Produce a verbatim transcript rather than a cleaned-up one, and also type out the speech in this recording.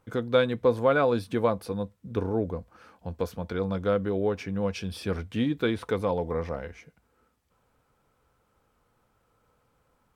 никогда не позволял издеваться над другом. Он посмотрел на Габи очень-очень сердито и сказал угрожающе: